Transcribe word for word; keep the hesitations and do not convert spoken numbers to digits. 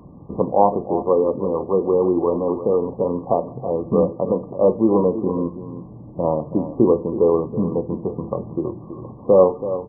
some offices where, you know, where, where we were, and they were sharing the same text as, uh, I think, as we were making uh, Speak two, I think they were making System Fun two. So,